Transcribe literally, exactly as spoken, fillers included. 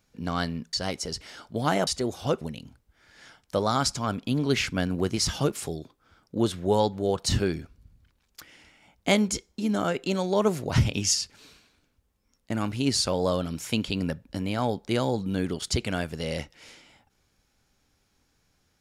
nine eight says, why are still hope winning? The last time Englishmen were this hopeful was World War Two. And, you know, in a lot of ways, and I'm here solo and I'm thinking, the, and the old the old noodle's ticking over there,